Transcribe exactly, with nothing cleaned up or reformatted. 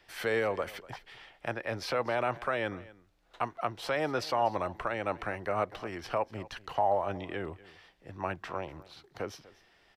failed. I f and, and so, man, I'm praying, I'm, I'm saying this psalm and I'm praying, I'm praying, God, please help me to call on you in my dreams. Because